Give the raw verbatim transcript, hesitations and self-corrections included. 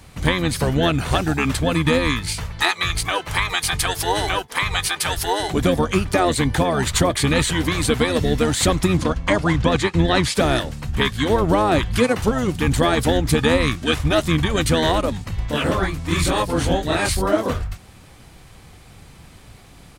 Payments for one hundred twenty days. That means no payments until full. No payments until full. With over eight thousand cars, trucks, and S U Vs available, there's something for every budget and lifestyle. Pick your ride, get approved, and drive home today with nothing due until autumn. But hurry, these offers won't last forever.